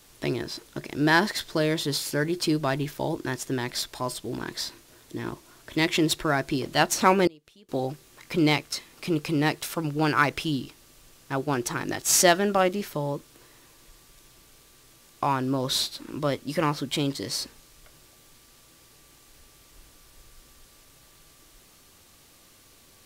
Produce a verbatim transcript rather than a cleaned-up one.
thing is, okay, max players is thirty-two by default, and that's the max possible max. Now, connections per I P, that's how many people connect, can connect from one I P at one time. That's seven by default on most, but you can also change this.